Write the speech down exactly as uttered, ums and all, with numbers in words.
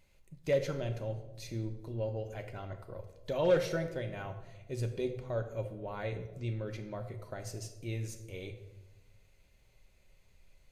detrimental to global economic growth. Dollar strength right now is a big part of why the emerging market crisis is a